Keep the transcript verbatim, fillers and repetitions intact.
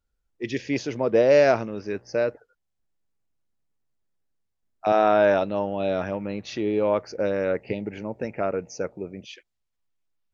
edifícios modernos, etcétera. Ah, é, não, é, realmente Ox- é, Cambridge não tem cara de século vinte e um.